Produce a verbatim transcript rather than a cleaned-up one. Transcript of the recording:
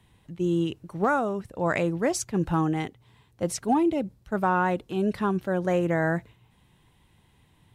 the growth or a risk component that's going to provide income for later